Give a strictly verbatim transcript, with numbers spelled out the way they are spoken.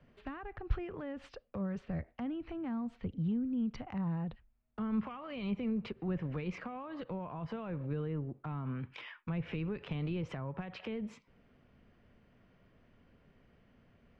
that a complete list, or is there anything else that you need to add? Um, probably anything to, with race cars, or also I really, um, my favorite candy is Sour Patch Kids.